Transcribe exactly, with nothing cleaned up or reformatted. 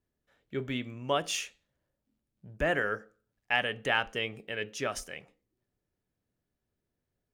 you'll be much better at adapting and adjusting.